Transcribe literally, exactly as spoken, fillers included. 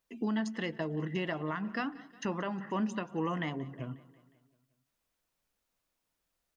Una estreta gorgera blanca sobre un fons de color neutre.